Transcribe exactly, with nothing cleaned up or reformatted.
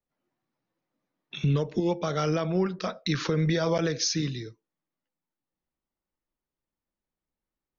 No pudo pagar la multa y fue enviado al exilio.